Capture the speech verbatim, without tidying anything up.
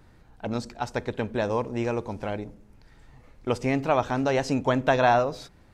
al menos hasta que tu empleador diga lo contrario. Los tienen trabajando allá a cincuenta grados